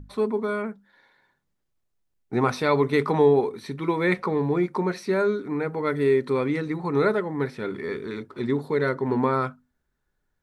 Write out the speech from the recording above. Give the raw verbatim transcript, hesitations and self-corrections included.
su época demasiado, porque es como, si tú lo ves como muy comercial, en una época que todavía el dibujo no era tan comercial, el, el- el dibujo era como más,